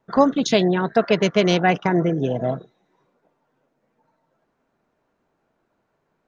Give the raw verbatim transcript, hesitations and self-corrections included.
Complice ignoto che deteneva il candeliere.